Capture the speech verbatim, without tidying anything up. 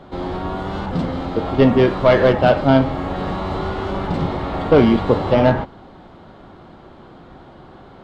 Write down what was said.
But you didn't do it quite right that time. So useless, Tanner.